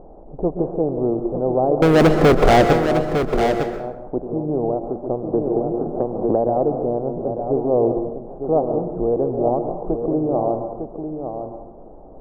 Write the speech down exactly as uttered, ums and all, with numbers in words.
He took the same route, and arriving at a footpath, which he knew after some distance, led out again into the road, struck into it, and walked quickly on, quickly on.